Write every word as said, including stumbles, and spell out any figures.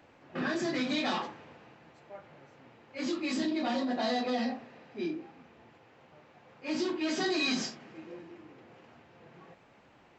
ध्यान से देखिएगा, एजुकेशन के बारे में बताया गया है कि एजुकेशन इज